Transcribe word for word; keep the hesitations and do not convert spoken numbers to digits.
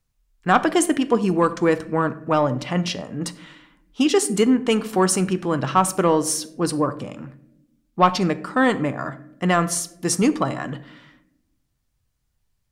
Not because the people he worked with weren't well-intentioned. He just didn't think forcing people into hospitals was working. Watching the current mayor announce this new plan,